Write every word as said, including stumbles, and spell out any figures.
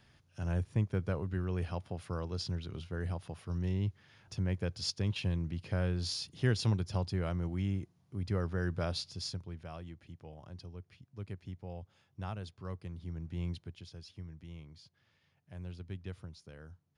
And I think that that would be really helpful for our listeners. It was very helpful for me to make that distinction, because here at Someone to Tell To, I mean, we we do our very best to simply value people and to look look at people not as broken human beings, but just as human beings. And there's a big difference there.